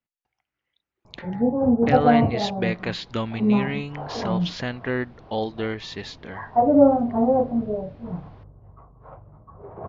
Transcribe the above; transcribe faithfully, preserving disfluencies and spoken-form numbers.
Ellen is Becca's domineering, self-centered older sister.